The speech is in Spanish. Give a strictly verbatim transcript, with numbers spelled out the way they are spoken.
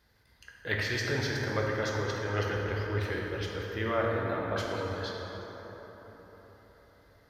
Existen sistemáticas cuestiones de prejuicio y perspectiva en ambas fuentes.